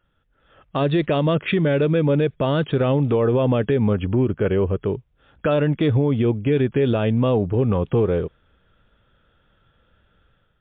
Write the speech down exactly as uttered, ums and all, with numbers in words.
આજે કામાક્ષી મેડમે મને પાંચ રાઉન્ડ દોડવા માટે મજબૂર કર્યો હતો, કારણ કે હું યોગ્ય રીતે લાઇનમાં ઊભો નહોતો રહ્યો.